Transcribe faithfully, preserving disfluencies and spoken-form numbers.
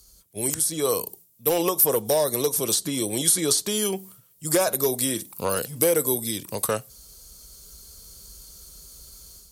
When you see a, don't look for the bargain, look for the steal. When you see a steal, you got to go get it. Right. You better go get it. Okay.